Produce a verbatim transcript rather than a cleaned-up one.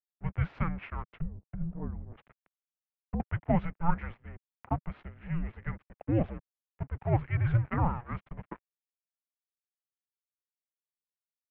with this censure too entirely mistaken. Not because it urges the purposive views against the causal, but because it is in error as to the